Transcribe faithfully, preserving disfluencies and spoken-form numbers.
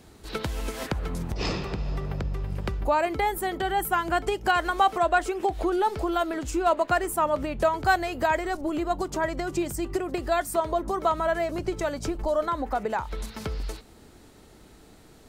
Quarantine centre रे सांघातिक कारनामा प्रवासी को खुल्लम खुल्ला मिलुछि अबकारी सामग्री टंका नहीं गाड़ी रे बुलिबा को छाड़ी देउछि सिक्यूरिटी गार्ड संबलपुर बामरा रे एमिति चलिछि कोरोना मुकाबिला।